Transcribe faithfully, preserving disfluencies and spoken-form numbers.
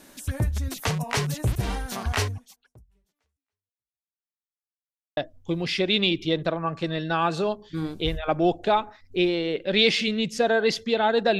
Con i moscerini ti entrano anche nel naso mm. e nella bocca e riesci a iniziare a respirare da lì.